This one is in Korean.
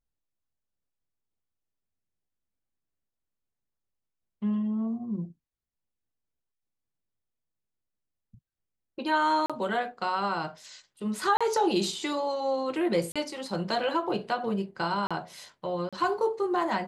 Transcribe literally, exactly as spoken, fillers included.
음, 그냥 뭐랄까, 좀 사회적 이슈를 메시지로 전달을 하고 있다 보니까, 어, 한국뿐만